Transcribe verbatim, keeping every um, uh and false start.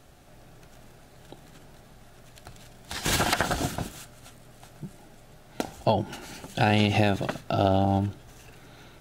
Oh, I have um,